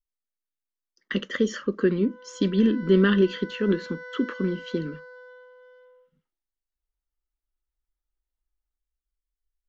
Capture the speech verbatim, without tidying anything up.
Actrice reconnue, Sybil démarre l'écriture de son tout premier film.